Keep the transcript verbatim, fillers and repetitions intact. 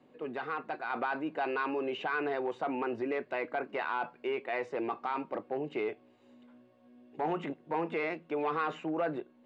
तो जहां तक आबादी का नामो निशान है वो सब मंजिलें तय करके आप एक ऐसे मकाम पर पहुंचे पहुंच पहुंचे कि वहां सूरज